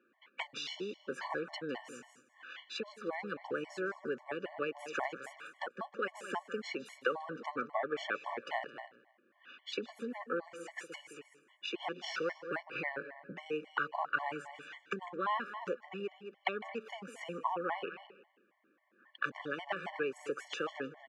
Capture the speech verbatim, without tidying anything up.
and she was sorry for this. She was wearing a blazer with red and white stripes that looked like something she'd stolen from a barbershop for Ted. She was in her early sixties. She had short white hair, big aqua eyes, and a laugh that made everything seem all right. Adelita had raised six children,